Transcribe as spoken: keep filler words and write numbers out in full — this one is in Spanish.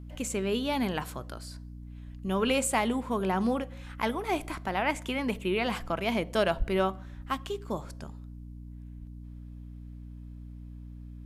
que se veían en las fotos. Nobleza, lujo, glamour, algunas de estas palabras quieren describir a las corridas de toros, pero ¿a qué costo?